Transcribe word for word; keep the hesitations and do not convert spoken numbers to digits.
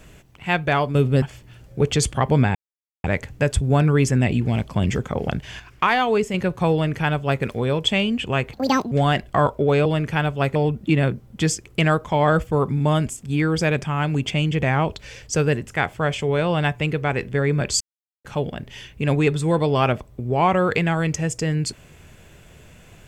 have bowel movement, which is problematic. That's one reason that you want to cleanse your colon. I always think of colon kind of like an oil change. Like we don't want our oil in kind of like old, you know, just in our car for months, years at a time. We change it out so that it's got fresh oil. And I think about it very much colon. You know, we absorb a lot of water in our intestines.